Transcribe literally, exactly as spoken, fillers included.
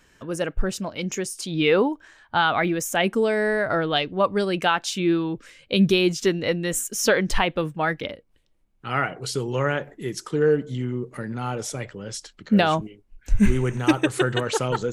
Was it a personal interest to you? Uh, are you a cycler, or like what really got you engaged in, in this certain type of market? All right. Well, so Laura, it's clear you are not a cyclist, because no. we, we would not refer to ourselves as